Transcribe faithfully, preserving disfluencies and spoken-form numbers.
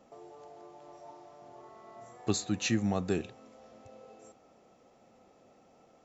постучи в модель